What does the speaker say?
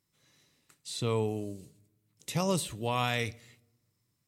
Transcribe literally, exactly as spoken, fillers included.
So tell us why